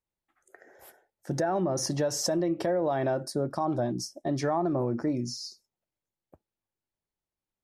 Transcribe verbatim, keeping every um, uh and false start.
Fidelma suggests sending Carolina to a convent, and Geronimo agrees.